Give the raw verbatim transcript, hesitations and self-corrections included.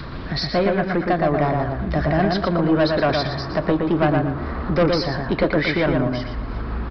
Es feia una fruita daurada, de grans com olives grosses, de pell tibant, dolça i que cruixia el mos.